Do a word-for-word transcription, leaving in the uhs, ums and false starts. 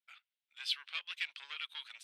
This Republican political conservative